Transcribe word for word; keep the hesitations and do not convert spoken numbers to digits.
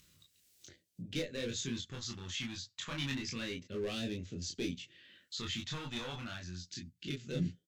get there as soon as possible. She was twenty minutes late arriving for the speech, so she told the organisers to give them